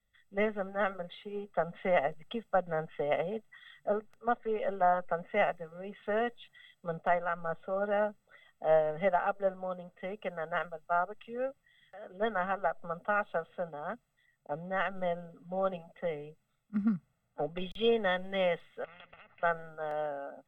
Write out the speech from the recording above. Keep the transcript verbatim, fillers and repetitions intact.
لازم نعمل شيء تنساعد. كيف بدنا نساعد؟ ما في إلا تنساعد الريسيرش من تايلا ماسورا. آه هذا قبل المورنينج تي كنا نعمل باربيكيو. لنا هلا ثمانية عشر سنة بنعمل مورنينج تي، وبيجينا الناس نبعث لهم